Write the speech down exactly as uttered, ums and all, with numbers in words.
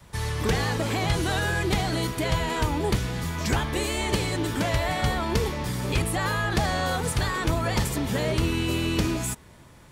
Grab a hammer, nail it down, drop it in the ground. It's our love's final resting place.